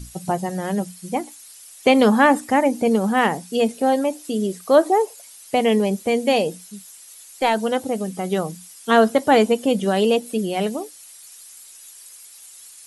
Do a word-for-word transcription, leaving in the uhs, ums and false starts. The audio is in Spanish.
No pasa nada, no, ya. Te enojas, Karen, te enojas. Y es que vos me exigís cosas, pero no entendés. Te hago una pregunta yo. ¿A vos te parece que yo ahí le exigí algo?